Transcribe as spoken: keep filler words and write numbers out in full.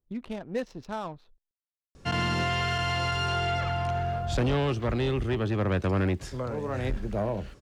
You can't miss his house. Senyors Bernils, Ribas i Barbeta, bona nit. Bona nit, què tal?